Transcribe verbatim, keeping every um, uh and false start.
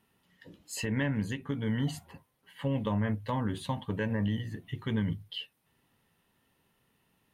Ces mêmes économistes fondent en même temps le Centre d'analyse économique.